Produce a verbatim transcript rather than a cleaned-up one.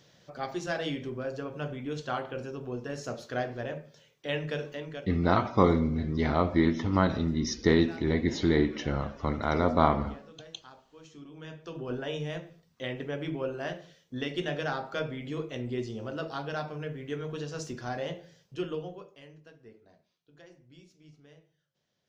काफी सारे यूट्यूबर्स जब अपना वीडियो स्टार्ट करते तो बोलते हैं सब्सक्राइब करें, एंड कर एंड कर Im nachfolgenden Jahr wählte man in die State Legislature von Alabama. तो गाइस आपको शुरू में तो बोलना ही है, एंड में भी बोलना है, लेकिन अगर आपका वीडियो एंगेजिंग है, मतलब अगर आप अपने वीडियो में कुछ ऐसा सिखा रहे हैं जो लोगों को एंड तक देखना है, तो गाइस बीच बीच में